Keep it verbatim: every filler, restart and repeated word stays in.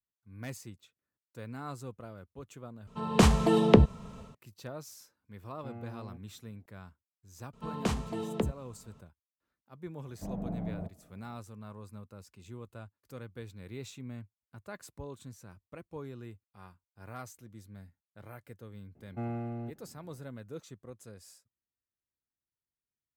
Message. To je názov práve počúvaného. Taký čas mi v hlave behala myšlienka zapojenia ľudí z celého sveta, aby mohli slobodne vyjadriť svoj názor na rôzne otázky života, ktoré bežne riešime, a tak spoločne sa prepojili a rástli by sme raketovým tempom. Je to samozrejme dlhší proces.